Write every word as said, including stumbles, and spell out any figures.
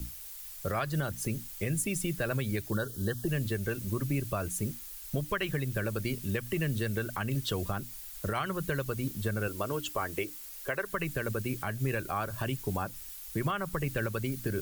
Rajnath Singh, NCC தலைமை இயக்குனர் lieutenant general Gurbir பால் சிங், முப்படைகளின் தளபதி லெப்டினன்ட் ஜெனரல் அனில் சௌஹான், ராணுவ தளபதி ஜெனரல் மனோஜ் பாண்டே, கடற்படை தளபதி அட்மிரல் ஆர் ஹரிகுமார், விமானப்படை தளபதி திரு